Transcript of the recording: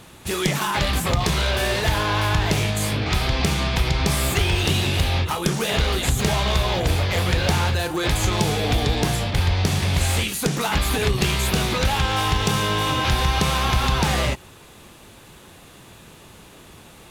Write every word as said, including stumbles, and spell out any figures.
Do we hide it from the light? See how we readily swallow every lie that we're told. Seems the blind still leads the blind.